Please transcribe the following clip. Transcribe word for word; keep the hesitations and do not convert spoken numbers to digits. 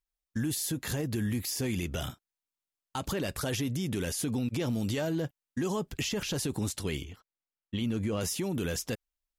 Le secret de Luxeuil-les-Bains. Après la tragédie de la Seconde Guerre mondiale, l'Europe cherche à se construire. L'inauguration de la station